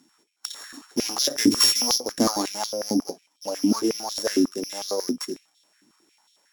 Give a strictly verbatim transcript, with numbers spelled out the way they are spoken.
Endwadde gy'osinga okutawaanya muwogo mwe muli mosaic ne loodi.